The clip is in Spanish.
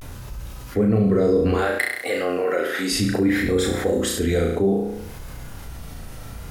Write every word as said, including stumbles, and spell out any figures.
Fue nombrado Mach en honor al físico y filósofo austríaco